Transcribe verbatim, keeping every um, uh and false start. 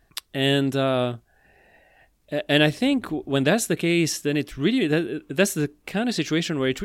And uh, and I think when that's the case, then it really that, that's the kind of situation where it